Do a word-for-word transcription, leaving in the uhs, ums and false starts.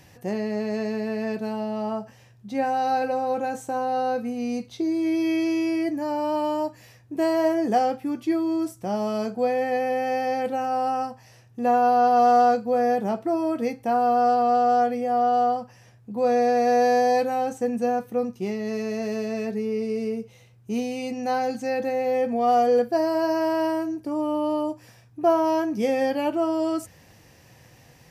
terra già l'ora s'avvicina della più giusta guerra, la guerra proletaria, guerra senza frontiere. Innalzeremo al vento bandiera rossa